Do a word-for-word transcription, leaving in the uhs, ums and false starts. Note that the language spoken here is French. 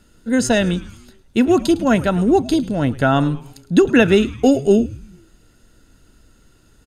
Samy. Et Wookie point com, Wookie point com, W O O